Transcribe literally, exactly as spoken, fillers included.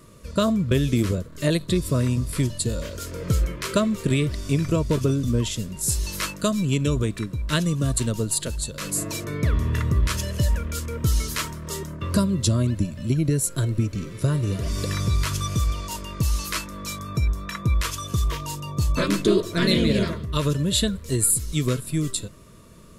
Come build your electrifying future. Come create improbable machines. Come innovate unimaginable structures. Come join the leaders and be the valiant. Come to Animira. Our mission is your future.